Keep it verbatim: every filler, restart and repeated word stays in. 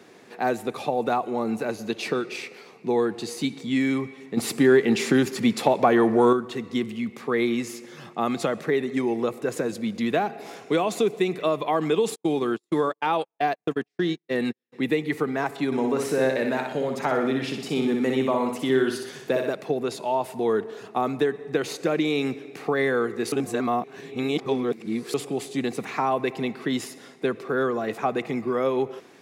as the called out ones, as the church, Lord, to seek you in spirit and truth, to be taught by your word, to give you praise. Um, and so I pray that you will lift us as we do that. We also think of our middle schoolers who are out at the retreat, and we thank you for Matthew and Melissa and that whole entire leadership team and many volunteers that, that pull this off, Lord. Um, they're they're studying prayer, this middle school students, of how they can increase their prayer life, how they can grow